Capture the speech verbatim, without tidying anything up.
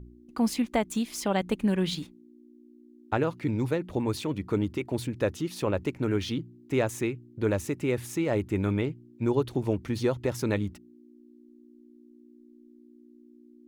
Consultatif sur la technologie. Alors qu'une nouvelle promotion du Comité consultatif sur la technologie, T A C, de la C T F C a été nommée, nous retrouvons plusieurs personnalités.